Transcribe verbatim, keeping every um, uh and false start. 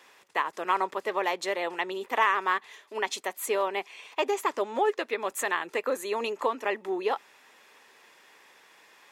dato, no? Non potevo leggere una mini trama, una citazione, ed è stato molto più emozionante così, un incontro al buio.